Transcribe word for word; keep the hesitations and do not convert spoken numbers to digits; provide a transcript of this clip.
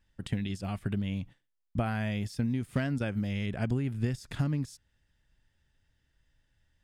opportunities offered to me by some new friends I've made. I believe this coming